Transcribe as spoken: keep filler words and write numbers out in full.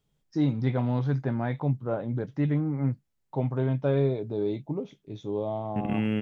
Sí, digamos el tema de comprar, invertir en, en compra y venta de, de vehículos, eso da, Mm,